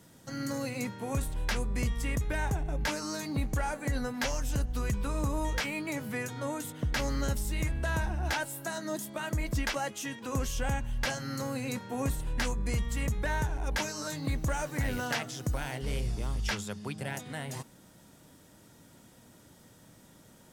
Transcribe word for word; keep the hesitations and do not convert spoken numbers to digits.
Ну и пусть любить тебя было неправильно, может уйду и не вернусь, но навсегда останусь в памяти, плачет душа. Да ну и пусть любить тебя было неправильно. А я так же болею, я хочу забыть родная.